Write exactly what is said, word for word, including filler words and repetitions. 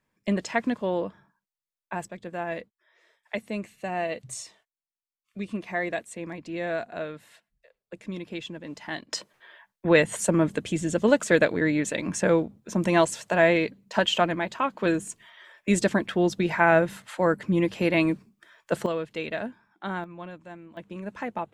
in the technical aspect of that, I think that we can carry that same idea of like communication of intent with some of the pieces of Elixir that we were using. So something else that I touched on in my talk was these different tools we have for communicating the flow of data. Um, one of them like being the pipe op